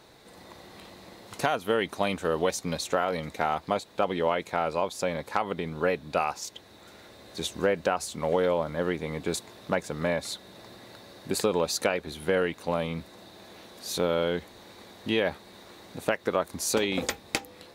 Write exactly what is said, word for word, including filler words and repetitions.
The car's very clean for a Western Australian car. Most W A cars I've seen are covered in red dust. Just red dust and oil and everything. It just makes a mess. This little Escape is very clean. So yeah, the fact that I can see